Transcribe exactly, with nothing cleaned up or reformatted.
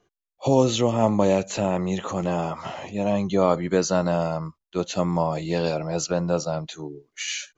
حوض رو هم باید تعمیر کنم، یه رنگ آبی بزنم، دوتا ماهی قرمز بندازم توش.